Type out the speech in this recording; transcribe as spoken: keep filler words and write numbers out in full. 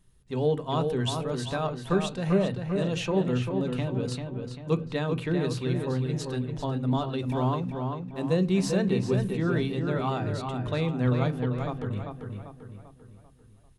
The old authors thrust out first a head, then a shoulder from the canvas, looked down curiously for an instant upon the motley throng, and then descended with fury in their eyes to claim their rightful property.